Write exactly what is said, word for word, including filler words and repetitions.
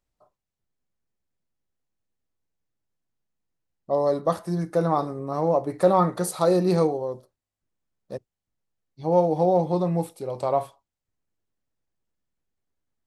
هو البخت دي بيتكلم عن ان هو بيتكلم عن قصة حقيقية ليه هو برضه. يعني هو وهو وهدى المفتي لو تعرفها.